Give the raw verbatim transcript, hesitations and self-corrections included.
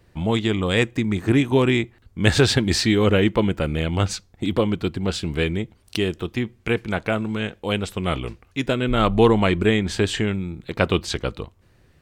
Μόγελο, έτοιμοι, γρήγοροι. Μέσα σε μισή ώρα είπαμε τα νέα μας, είπαμε το τι μας συμβαίνει και το τι πρέπει να κάνουμε ο ένας τον άλλον. Ήταν ένα Borrow My Brain session εκατό τοις εκατό.